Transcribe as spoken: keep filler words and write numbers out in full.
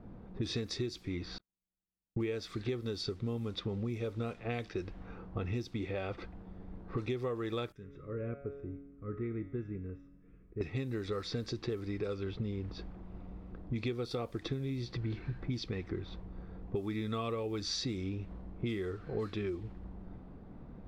who sends His peace. We ask forgiveness of moments when we have not acted on His behalf. Forgive our reluctance, our apathy, our daily busyness that hinders our sensitivity to others' needs. You give us opportunities to be peacemakers, but we do not always see, hear, or do.